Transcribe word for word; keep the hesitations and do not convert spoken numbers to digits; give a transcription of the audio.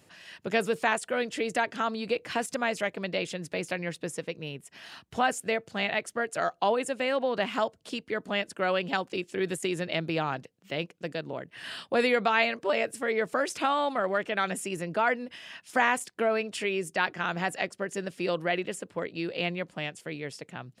Because with fast growing trees dot com, you get customized recommendations based on your specific needs. Plus, their plant experts are always available to help keep your plants growing healthy through the season and beyond. Thank the good Lord. Whether you're buying plants for your first home or working on a seasoned garden, fast growing trees dot com has experts in the field ready to support you and your plants for years to come.